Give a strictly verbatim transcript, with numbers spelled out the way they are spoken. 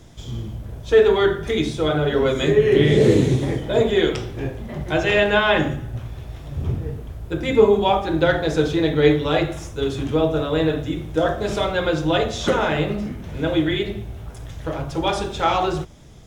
Say the word peace so I know you're with me. Peace. Thank you. Isaiah nine. The people who walked in darkness have seen a great light. Those who dwelt in a land of deep darkness, on them as light shined. And then we read, to us a child is